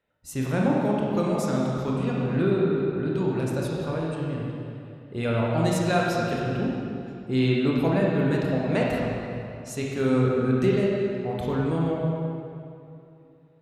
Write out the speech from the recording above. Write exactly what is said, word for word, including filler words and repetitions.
C'est vraiment quand on commence à introduire le le dos, la station de travail du numérique. Et alors en esclave, c'est pire que tout. Et le problème de le mettre en maître, c'est que le délai entre le moment